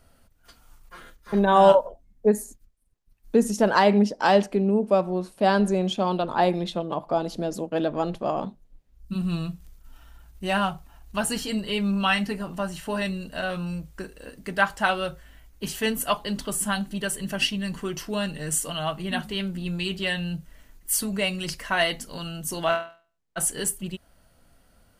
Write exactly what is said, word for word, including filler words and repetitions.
Ja. Genau, bis, bis ich dann eigentlich alt genug war, wo Fernsehen schauen dann eigentlich schon auch gar nicht mehr so relevant war. Mhm. Ja, was ich in eben meinte, was ich vorhin ähm, ge gedacht habe, ich finde es auch interessant, wie das in verschiedenen Kulturen ist und auch je nachdem, wie Medienzugänglichkeit und sowas ist, wie die